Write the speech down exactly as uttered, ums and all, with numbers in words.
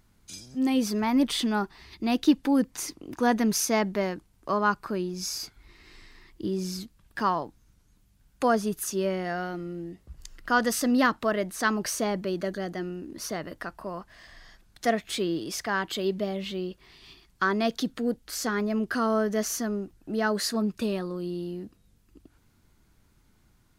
neizmenično. Neki put gledam sebe ovako iz, iz kao pozicije, um, kao da sam ja pored samog sebe i da gledam sebe kako trči, skače i beži. A neki put sanjam kao da sam ja u svom telu i